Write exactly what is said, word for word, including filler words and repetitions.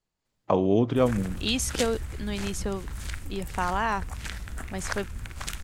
ao outro e ao mundo. Isso que eu no início eu ia falar, mas foi